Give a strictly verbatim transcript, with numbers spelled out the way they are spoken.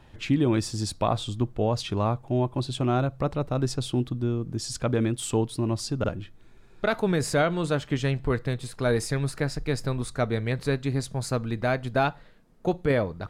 Compartilham esses espaços do poste lá com a concessionária para tratar desse assunto do, desses cabeamentos soltos na nossa cidade. Para começarmos, acho que já é importante esclarecermos que essa questão dos cabeamentos é de responsabilidade da Copel, da